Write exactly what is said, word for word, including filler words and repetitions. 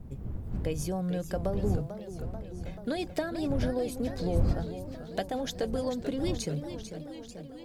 казенную кабалу. Но и там ему жилось неплохо, потому что был он привычен